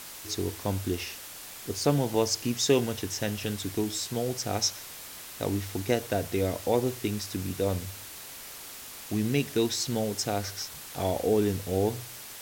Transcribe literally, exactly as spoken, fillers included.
to accomplish. But some of us give so much attention to those small tasks that we forget that there are other things to be done. We make those small tasks our all in all,